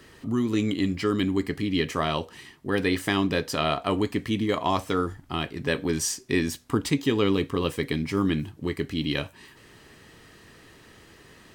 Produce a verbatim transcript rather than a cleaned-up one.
ruling in German Wikipedia trial, where they found that uh, a Wikipedia author uh, that was is particularly prolific in German Wikipedia